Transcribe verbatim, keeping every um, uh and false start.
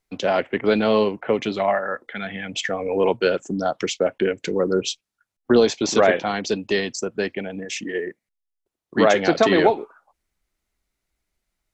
contact, because I know coaches are kind of hamstrung a little bit from that perspective, to where there's really specific right. times and dates that they can initiate reaching right. so out tell to me you. What,